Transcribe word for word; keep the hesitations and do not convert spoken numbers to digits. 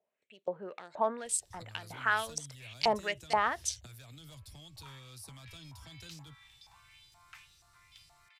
people who are homeless and À raison, nous sommes en unhoused. And direct et with dans that, à vers neuf heures trente, heu, ce matin, une trentaine de